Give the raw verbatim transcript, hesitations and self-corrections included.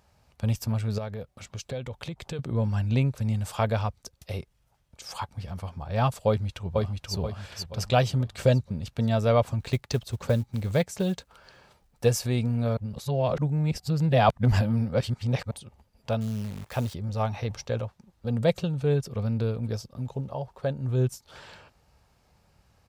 Wenn ich zum Beispiel sage, bestellt doch Clicktip über meinen Link, wenn ihr eine Frage habt, ey, frag mich einfach mal, ja, freue ich mich drüber. Freu ich mich drüber. So, das gleiche mit Quenten. Ich bin ja selber von Clicktip zu Quenten gewechselt. Deswegen, so, dann kann ich eben sagen, hey, bestell doch, wenn du wechseln willst oder wenn du irgendwie aus einem Grund auch Quenten willst,